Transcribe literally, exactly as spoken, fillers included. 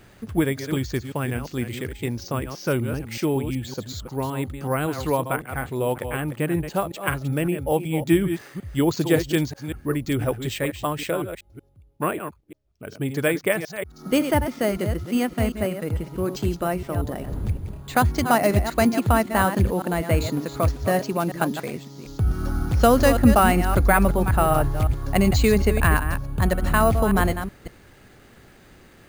with exclusive finance leadership insights, so make sure you subscribe, browse through our back catalogue, and get in touch, as many of you do. Your suggestions really do help to shape our show. Right, let's meet today's guest. This episode of the C F O Playbook is brought to you by Soldo. Trusted by over twenty-five thousand organizations across thirty-one countries. Soldo combines programmable cards, an intuitive app, and a powerful management.